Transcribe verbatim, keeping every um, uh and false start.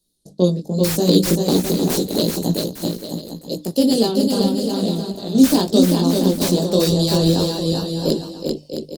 toimikunnissa itse että kenellä on lisää toimivaltuuksia toimia ja